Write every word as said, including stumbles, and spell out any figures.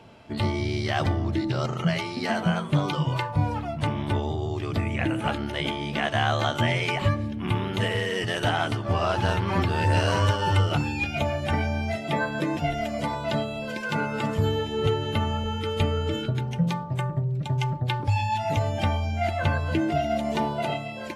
Blia uri do reia da lua, muro de yarra neiga da la leia, de da zuada de